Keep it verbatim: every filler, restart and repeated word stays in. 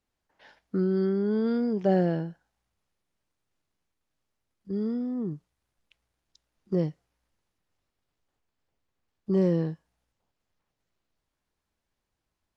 음, 네. 음, 네. 네.